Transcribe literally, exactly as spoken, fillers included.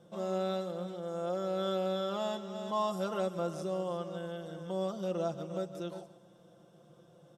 ماه رمضان ماه رحمت